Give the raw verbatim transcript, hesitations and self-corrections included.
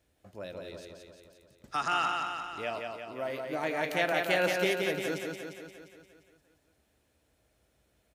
Play it at least. Haha! Yeah, yeah, right. I, I can't, I can't escape things.